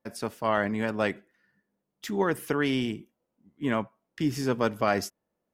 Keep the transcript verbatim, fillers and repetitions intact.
so far, and you had like two or three, you know, pieces of advice